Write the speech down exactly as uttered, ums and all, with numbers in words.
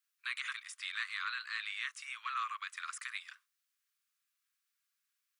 نجح الاستيلاء على الآليات والعربات العسكرية.